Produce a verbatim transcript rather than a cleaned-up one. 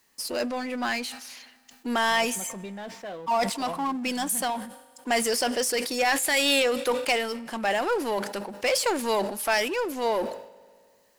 Isso é bom demais. Mas... Ótima combinação. Ótima combinação. Mas eu sou a pessoa que açaí, eu tô querendo com camarão, eu vou. Que tô com peixe, eu vou. Com farinha, eu vou.